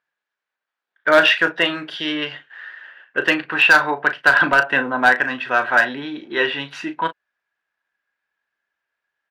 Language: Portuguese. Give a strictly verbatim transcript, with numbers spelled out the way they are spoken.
Eu acho que eu tenho que eu tenho que puxar a roupa que tá batendo na máquina de lavar ali e a gente se encon